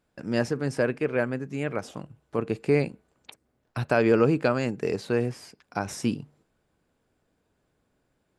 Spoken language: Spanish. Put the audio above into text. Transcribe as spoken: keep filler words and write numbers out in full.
me hace pensar que realmente tiene razón, porque es que hasta biológicamente eso es así.